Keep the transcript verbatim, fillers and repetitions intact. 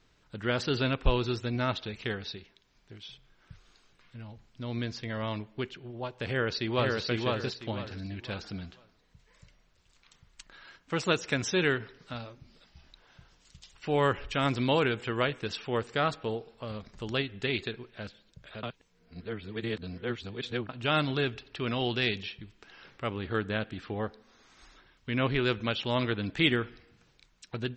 addresses and opposes the Gnostic heresy. There's, you know, no mincing around which what the heresy was, heresy especially was, at this point was, in the New Testament. First, let's consider uh, for John's motive to write this fourth gospel, uh, the late date. At, as, at, there's the did, and there's the which. John lived to an old age. You've probably heard that before. We know he lived much longer than Peter. But the